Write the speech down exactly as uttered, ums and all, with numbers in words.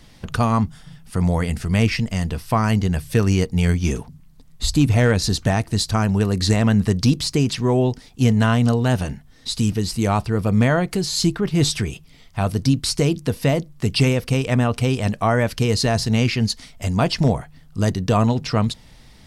dot com for more information and to find an affiliate near you. Steve Harris is back. This time we'll examine the deep state's role in nine eleven. Steve is the author of America's Secret History, How the Deep State, the Fed, the J F K, M L K, and R F K assassinations, and much more led to Donald Trump's